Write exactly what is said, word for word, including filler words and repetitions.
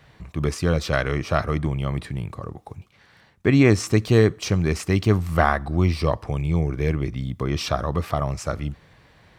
تو بسیار از شهرهای شهرهای دنیا میتونی این کارو بکنی. بری یه استیک چه می‌دونم استیک وگو ژاپنی اوردر بدی با یه شراب فرانسوی